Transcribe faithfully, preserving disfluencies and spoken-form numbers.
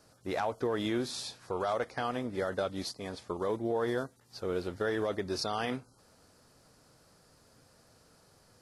The outdoor use for route accounting, the R W stands for Road Warrior, so it is a very rugged design.